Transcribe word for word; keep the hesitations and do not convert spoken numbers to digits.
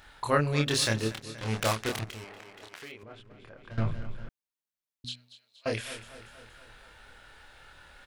Accordingly descended, and he docked it into the tree. Must be life.